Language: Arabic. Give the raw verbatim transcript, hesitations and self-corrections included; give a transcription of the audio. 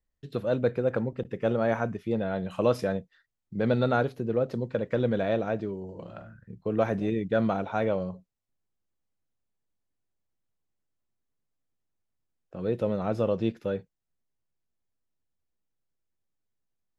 في قلبك كده كان ممكن تكلم اي حد فينا يعني، خلاص يعني. بما ان انا عرفت دلوقتي ممكن اكلم العيال عادي وكل واحد يجمع الحاجه و... طب ايه، طب انا عايز اراضيك طيب.